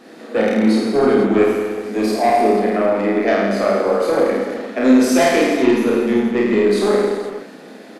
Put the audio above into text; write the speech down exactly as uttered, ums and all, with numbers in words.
that can be supported with this offload technology we have inside of our silicon. And then the second is the new big data sorting.